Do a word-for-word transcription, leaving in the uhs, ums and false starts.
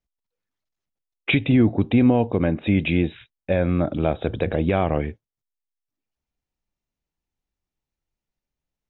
Ĉi tiu kutimo komenciĝis en la sepdekaj jaroj.